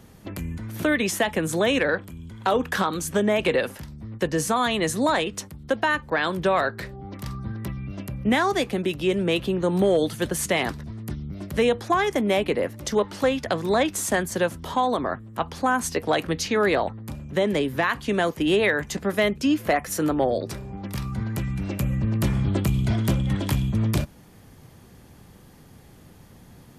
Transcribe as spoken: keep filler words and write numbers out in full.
thirty seconds later, out comes the negative. The design is light, the background dark. Now they can begin making the mold for the stamp. They apply the negative to a plate of light-sensitive polymer, a plastic-like material. Then they vacuum out the air to prevent defects in the mold.